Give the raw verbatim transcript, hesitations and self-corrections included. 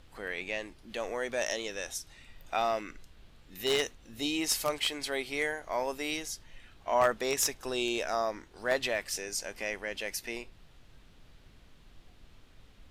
query. Again, don't worry about any of this. Um, the, these functions right here, all of these, are basically um, regexes, okay, regexp.